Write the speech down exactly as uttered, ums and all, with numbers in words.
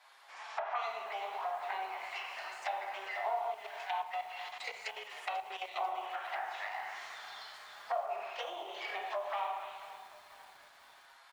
What we've gained in